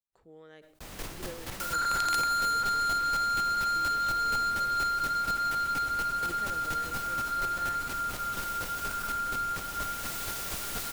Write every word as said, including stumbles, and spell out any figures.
cool, and I really kind of we kind of learned things from that.